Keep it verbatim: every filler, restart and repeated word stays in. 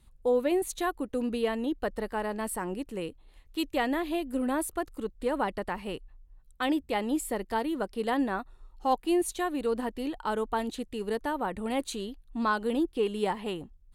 ओवेन्सच्या कुटुंबीयांनी पत्रकारांना सांगितले की त्यांना हे घृणास्पद कृत्य वाटत आहे आणि त्यांनी सरकारी वकिलांना हॉकिन्सच्या विरोधातील आरोपांची तीव्रता वाढवण्याची मागणी केली आहे.